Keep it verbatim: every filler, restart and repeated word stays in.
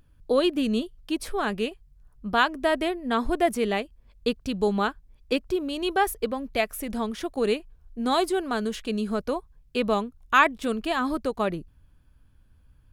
ওই দিনই কিছু আগে, বাগদাদের নহদা জেলায় একটি বোমা একটি মিনিবাস এবং ট্যাক্সি ধ্বংস করে নয়জন মানুষকে নিহত এবং আটজনকে আহত করে।